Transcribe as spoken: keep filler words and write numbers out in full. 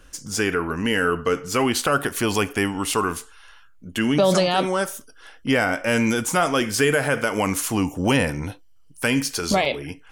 Zeta Ramir, but Zoe Stark, it feels like they were sort of doing Building something up. with. Yeah, and it's not like Zeta had that one fluke win, thanks to Zoe. Right.